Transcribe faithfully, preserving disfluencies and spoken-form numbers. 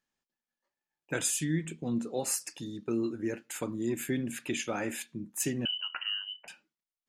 Der Süd- und Ostgiebel wird von je fünf geschweiften Zinnen erklärt.